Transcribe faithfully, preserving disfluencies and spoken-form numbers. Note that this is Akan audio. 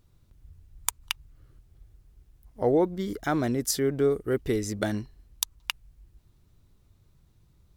Ɔwɔ bi ama ne tsir do repɛ edziban.